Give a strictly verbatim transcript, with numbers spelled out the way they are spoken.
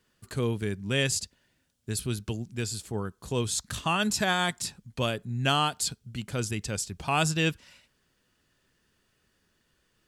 COVID list. This was this is for close contact, but not because they tested positive.